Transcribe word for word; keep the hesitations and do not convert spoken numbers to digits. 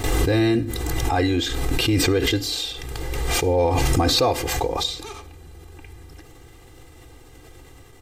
Then I use Keith Richards for myself, of course.